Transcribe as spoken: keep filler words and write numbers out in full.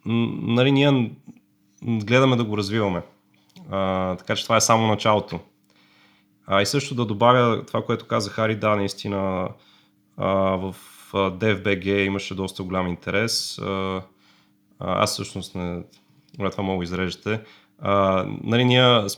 нали, ние гледаме да го развиваме. А, така че това е само началото. А, и също да добавя това, което каза Хари, да, наистина а, в DevBG имаше доста голям интерес. А, аз всъщност не... Това мога изрежете. А, нали, ние